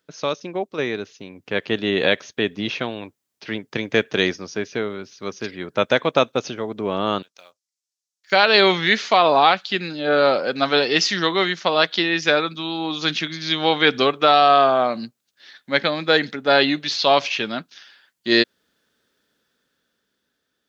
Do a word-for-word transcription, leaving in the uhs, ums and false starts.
É só single player, assim, que é aquele Expedition trinta e três, não sei se, eu, se você viu. Tá até cotado pra ser jogo do ano e tal. Cara, eu ouvi falar que, uh, na verdade, esse jogo eu ouvi falar que eles eram dos antigos desenvolvedores da... Como é que é o nome da, da Ubisoft, né? E